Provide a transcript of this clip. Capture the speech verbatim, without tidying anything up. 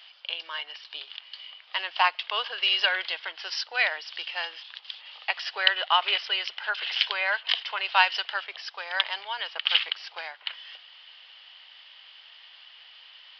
a minus b. And in fact, both of these are a difference of squares, because x squared obviously is a perfect square, twenty-five is a perfect square, and one is a perfect square.